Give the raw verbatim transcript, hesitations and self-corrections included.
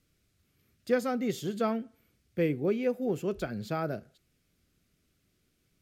加上第十章北国耶户所斩杀的